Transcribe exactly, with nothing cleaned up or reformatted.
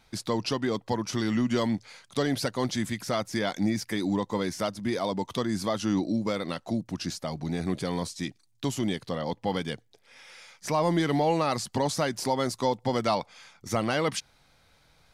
čo by odporúčili ľuďom, ktorým sa končí fixácia nízkej úrokovej sadzby alebo ktorí zvažujú úver na kúpu či stavbu nehnuteľnosti. Tu sú niektoré odpovede. Slavomír Molnár z ProSite Slovensko odpovedal: za najlepšie